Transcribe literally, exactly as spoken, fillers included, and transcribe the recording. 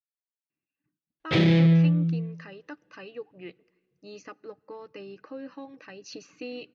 包括興建啟德體育園、二十六個地區康體設施